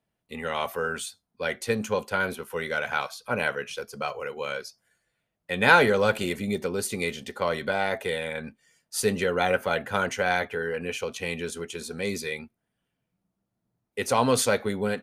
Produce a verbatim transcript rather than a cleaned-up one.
in your offers like ten, twelve times before you got a house. On average, that's about what it was. And now you're lucky if you can get the listing agent to call you back and send you a ratified contract or initial changes, which is amazing. It's almost like we went